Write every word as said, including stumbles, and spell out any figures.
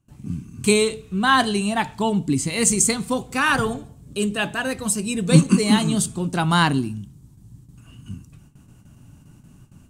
que Marlin era cómplice. Es decir, se enfocaron en tratar de conseguir veinte años contra Marlin.